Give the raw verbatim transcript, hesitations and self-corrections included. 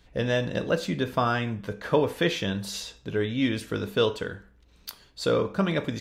And then it lets you define the coefficients that are used for the filter. So coming up with these